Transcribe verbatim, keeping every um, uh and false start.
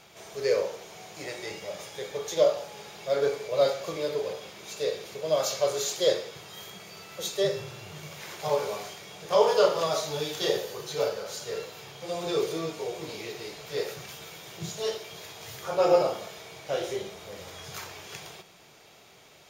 腕を入れていきます。でこっちがなるべく同じ首のところにして、この足外して、そして倒れます。倒れたらこの足抜いてこっち側に出して、この腕をずっと奥に入れていって、そして肩がなの体勢になります。